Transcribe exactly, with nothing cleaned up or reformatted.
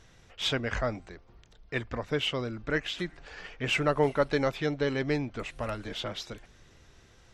semejante. El proceso del Brexit es una concatenación de elementos para el desastre.